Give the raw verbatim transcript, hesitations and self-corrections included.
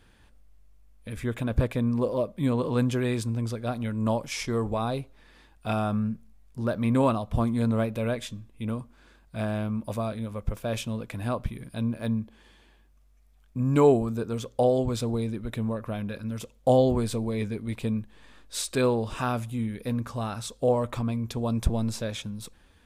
if you're kind of picking little, you know, little injuries and things like that, and you're not sure why, um, let me know and I'll point you in the right direction, you know, um, of a, you know, of a professional that can help you. And, and know that there's always a way that we can work around it, and there's always a way that we can still have you in class or coming to one-to-one sessions.